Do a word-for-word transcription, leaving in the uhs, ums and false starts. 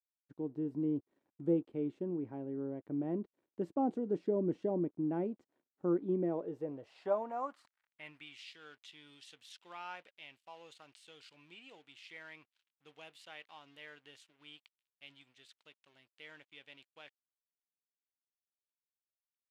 Disney Vacation, we highly recommend. The sponsor of the show, Michelle McKnight, her email is in the show notes. And be sure to subscribe and follow us on social media. We'll be sharing the website on there this week, and you can just click the link there. And if you have any questions,